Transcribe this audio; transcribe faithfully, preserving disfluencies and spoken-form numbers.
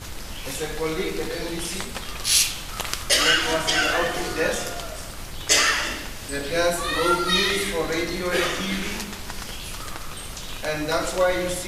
is a colleague at N B C that was in the outfit desk that does road news for radio and T V, and that's why you see